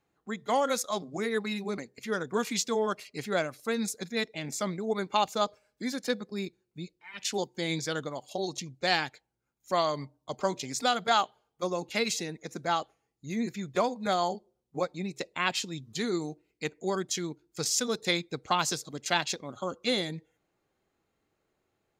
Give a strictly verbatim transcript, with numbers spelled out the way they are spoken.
regardless of where you're meeting women. If you're at a grocery store, if you're at a friend's event and some new woman pops up, these are typically the actual things that are going to hold you back from approaching. It's not about the location. It's about you. If you don't know what you need to actually do in order to facilitate the process of attraction on her end,